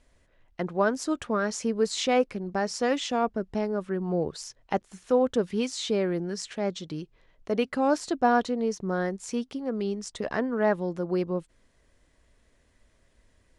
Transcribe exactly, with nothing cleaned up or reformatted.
And once or twice he was shaken by so sharp a pang of remorse at the thought of his share in this tragedy that he cast about in his mind, seeking a means to unravel the web of